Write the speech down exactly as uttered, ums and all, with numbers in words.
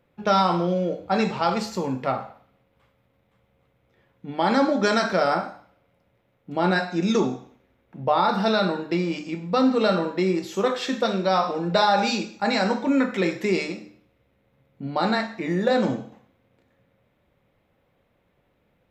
ఉంటాము అని భావిస్తూ ఉంటాం. మనము గనక మన ఇల్లు బాధల నుండి ఇబ్బందుల నుండి సురక్షితంగా ఉండాలి అని అనుకున్నట్లయితే మన ఇళ్లను